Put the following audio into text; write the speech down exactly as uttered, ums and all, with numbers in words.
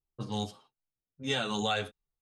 The, yeah, the live.